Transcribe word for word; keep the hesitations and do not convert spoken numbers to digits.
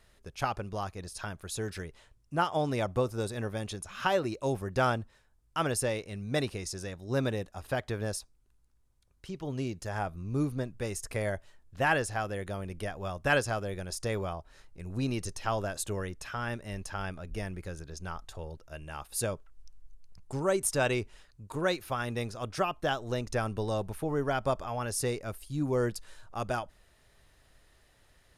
the chop and block, it is time for surgery. Not only are both of those interventions highly overdone, I'm going to say in many cases they have limited effectiveness. People need to have movement-based care. That is how they're going to get well. That is how they're going to stay well. And we need to tell that story time and time again because it is not told enough. So great study, great findings. I'll drop that link down below. Before we wrap up, I want to say a few words about